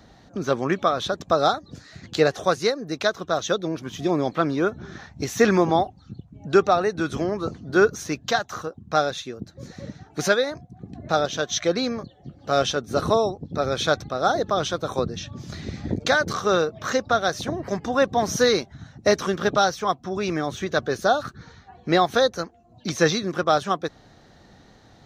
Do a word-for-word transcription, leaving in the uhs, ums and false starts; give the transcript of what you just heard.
Nous avons lu Parashat Para, qui est la troisième des quatre parachutes, donc je me suis dit on est en plein milieu, et c'est le moment de parler de Drond, de ces quatre parachutes. Vous savez, Parashat Shkalim, Parashat Zachor, Parashat Para et Parashat HaChodesh. Quatre préparations qu'on pourrait penser être une préparation à Purim et ensuite à Pessah, mais en fait, il s'agit d'une préparation à Pessah.